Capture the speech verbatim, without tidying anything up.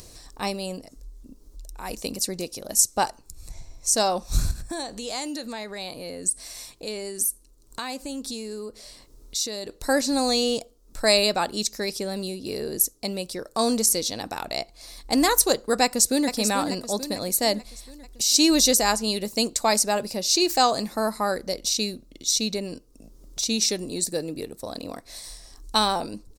I mean, I think it's ridiculous. But, so, the end of my rant is, is I think you should personally pray about each curriculum you use and make your own decision about it. And that's what Rebecca Spooner Rebecca came Spooner, out and Rebecca ultimately Spooner, said. Spooner, she was just asking you to think twice about it because she felt in her heart that she she didn't she shouldn't use Good and Beautiful anymore. Um,